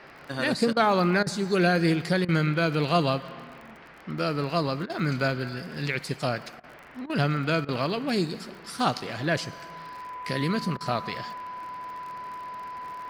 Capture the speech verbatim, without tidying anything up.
لكن بعض الناس يقول هذه الكلمة من باب الغضب، من باب الغضب لا من باب الاعتقاد، يقولها من باب الغضب وهي خاطئة لا شك، كلمة خاطئة.